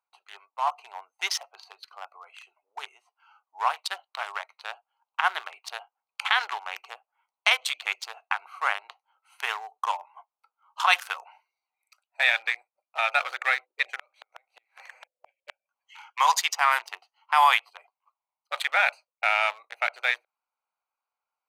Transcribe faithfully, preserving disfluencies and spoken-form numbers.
to be embarking on this episode's collaboration with writer, director, animator, candle maker, educator, and friend Phil Gomm. Hi, Phil. Hey, Andy. Uh, that was a great introduction. Thank you. Multi-talented. How are you today? Not too bad. Um, in fact, today's